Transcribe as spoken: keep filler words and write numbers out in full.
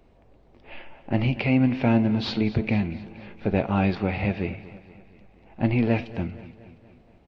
And he came and found them asleep again, for their eyes were heavy. And he left them